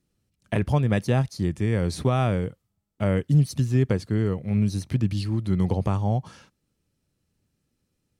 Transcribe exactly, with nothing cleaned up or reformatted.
elle prend des matières qui étaient euh, soit euh, euh, inutilisées parce qu'on n'utilise plus des bijoux de nos grands-parents,